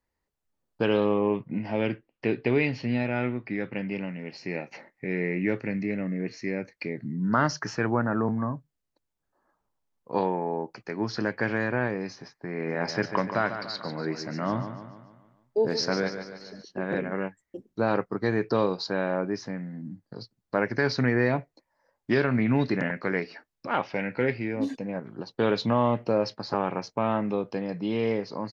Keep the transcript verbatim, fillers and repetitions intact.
Pero, a ver, te, te voy a enseñar algo que yo aprendí en la universidad. Eh, yo aprendí en la universidad que más que ser buen alumno o que te guste la carrera es este, hacer contactos, como dicen, ¿no? Uf, Es saber, saber, ahora, claro, porque hay de todo, o sea, dicen, pues, para que te hagas una idea, yo era un inútil en el colegio. Paf, en el colegio yo tenía las peores notas, pasaba raspando, tenía diez once